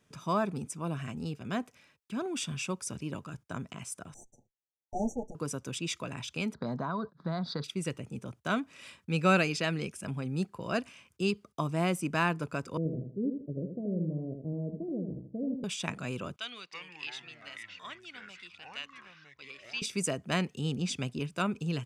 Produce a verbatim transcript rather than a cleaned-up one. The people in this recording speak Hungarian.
harminc-valahány évemet gyanúsan sokszor írogattam ezt-azt. Elsőfokozatos iskolásként például verses füzetet nyitottam, még arra is emlékszem, hogy mikor, épp a velzi bárdokat olvastuk, az fontosságairól tanultunk, és mindez annyira megihletett, hogy egy friss füzetben én is megírtam életem